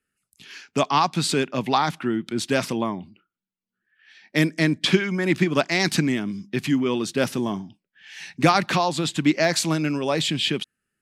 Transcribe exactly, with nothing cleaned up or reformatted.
The opposite of life group is death alone. And, and too many people, the antonym, if you will, is death alone. God calls us to be excellent in relationships.